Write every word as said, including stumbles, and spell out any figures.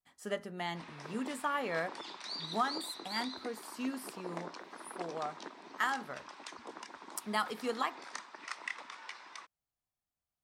so that the man you desire wants and pursues you forever. Now, if you like